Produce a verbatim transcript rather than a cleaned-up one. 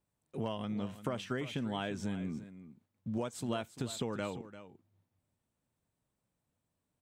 Well, and the well, frustration, the frustration lies in, in what's left, left to sort, to sort out. out.